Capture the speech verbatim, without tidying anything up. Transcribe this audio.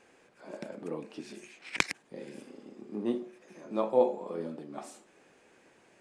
ブログ記事にのを読んでみます。